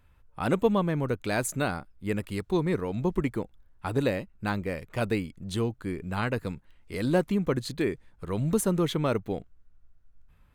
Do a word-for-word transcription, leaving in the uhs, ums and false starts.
அனுபமா மேமோட கிளாஸ்னா எனக்கு எப்பவுமே ரொம்ப பிடிக்கும். அதுல நாங்க கதை, ஜோக்கு, நாடகம் எல்லாத்தையும் படிச்சுட்டு ரொம்ப சந்தோஷமா இருப்போம்.